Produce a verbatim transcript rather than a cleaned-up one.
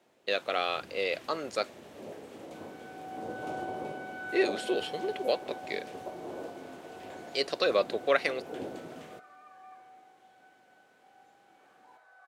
え、だから、えー、安座、え、嘘、そんなとこあったっけ？え、例えばどこら辺を、